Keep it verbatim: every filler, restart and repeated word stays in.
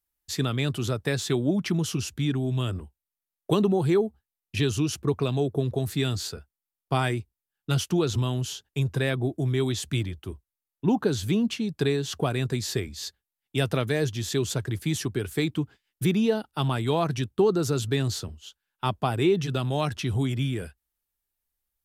ensinamentos até seu último suspiro humano. Quando morreu, Jesus proclamou com confiança: Pai, nas tuas mãos entrego o meu espírito. Lucas vinte e três, quarenta e seis. E através de seu sacrifício perfeito, viria a maior de todas as bênçãos. A parede da morte ruiria.